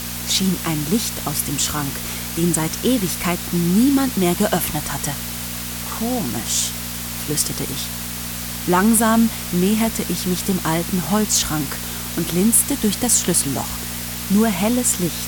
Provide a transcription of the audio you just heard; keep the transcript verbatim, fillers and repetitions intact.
schien ein Licht aus dem Schrank, den seit Ewigkeiten niemand mehr geöffnet hatte. Komisch, flüsterte ich. Langsam näherte ich mich dem alten Holzschrank und linste durch das Schlüsselloch. Nur helles Licht